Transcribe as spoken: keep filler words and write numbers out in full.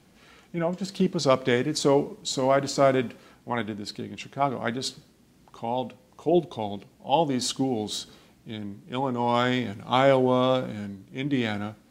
you know, just keep us updated. So, so I decided when I did this gig in Chicago, I just called, cold called all these schools in Illinois and Iowa and Indiana